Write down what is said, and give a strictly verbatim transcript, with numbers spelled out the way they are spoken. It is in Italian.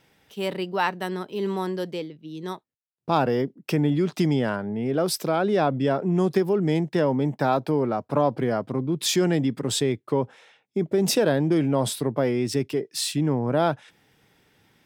che riguardano il mondo del vino. Pare che negli ultimi anni l'Australia abbia notevolmente aumentato la propria produzione di prosecco, impensierendo il nostro paese che sinora